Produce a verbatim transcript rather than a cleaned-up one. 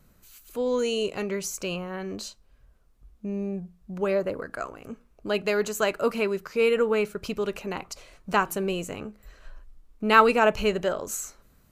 fully understand where they were going. Like, they were just like, okay, we've created a way for people to connect. That's amazing. Now we got to pay the bills.